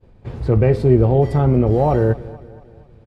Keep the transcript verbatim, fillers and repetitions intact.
So basically the whole time in the water,